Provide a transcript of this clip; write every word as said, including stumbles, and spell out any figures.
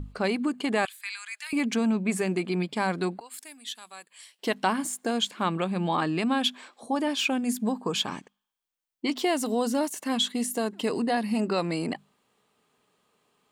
کایی بود که در فلوریدای جنوبی زندگی می کرد و گفته می شود که قصد داشت همراه معلمش خودش را نیز بکشد. یکی از قضات تشخیص داد که او در هنگام این